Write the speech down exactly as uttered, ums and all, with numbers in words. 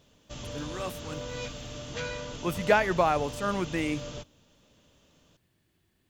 It's been a rough one. Well, if you got your Bible, turn with me